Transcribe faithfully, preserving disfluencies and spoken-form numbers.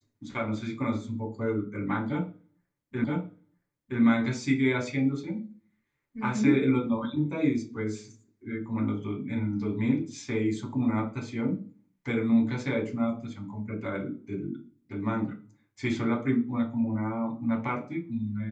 O sea, no sé si conoces un poco del, del manga. El, el manga sigue haciéndose. Hace Ujú. en los noventa y después, eh, como en, los do- en el dos mil, se hizo como una adaptación, pero nunca se ha hecho una adaptación completa del, del, del manga. Se hizo la prim- una, como una, una parte, como una